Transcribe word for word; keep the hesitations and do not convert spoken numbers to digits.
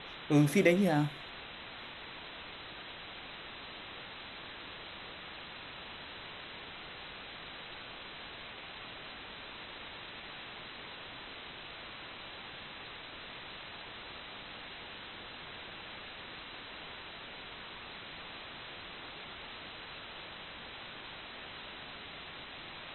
Ừ, phim đấy như nào?